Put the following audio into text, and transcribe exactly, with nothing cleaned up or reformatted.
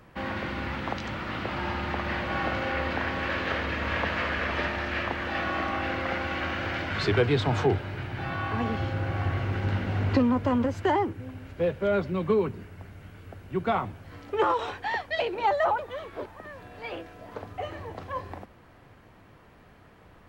Ces papiers sont faux. I do not understand. Papers no good. You come. No, leave me alone. Please.